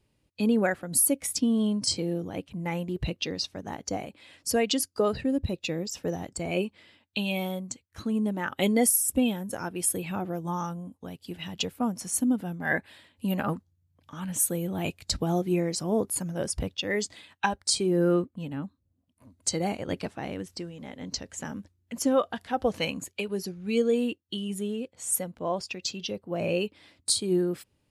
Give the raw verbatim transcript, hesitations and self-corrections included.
anywhere from sixteen to like ninety pictures for that day. So I just go through the pictures for that day and clean them out. And this spans obviously however long like you've had your phone. So some of them are, you know, honestly like twelve years old, some of those pictures, up to, you know, today, like if I was doing it and took some. And so a couple things. It was a really easy, simple, strategic way to